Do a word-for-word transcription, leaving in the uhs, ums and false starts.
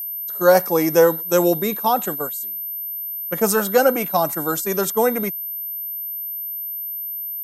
correctly, there, there will be controversy. Because there's going to be controversy. There's going to be